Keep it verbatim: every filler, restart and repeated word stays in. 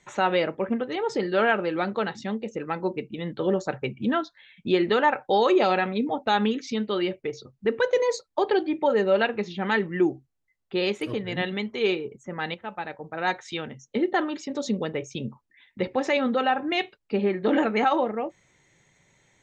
saber, por ejemplo, tenemos el dólar del Banco Nación, que es el banco que tienen todos los argentinos, y el dólar hoy, ahora mismo, está a mil ciento diez pesos. Después tenés otro tipo de dólar que se llama el blue, que ese okay. generalmente se maneja para comprar acciones. Ese está a mil ciento cincuenta y cinco. Después hay un dólar M E P, que es el dólar de ahorro,